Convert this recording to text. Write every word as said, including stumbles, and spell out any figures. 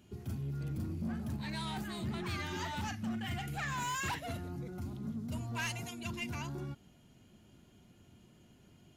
Ano,สู้เขาดีนะตัวไหนแล้วค่ะลุงป้านี่ต้องยกให้เขา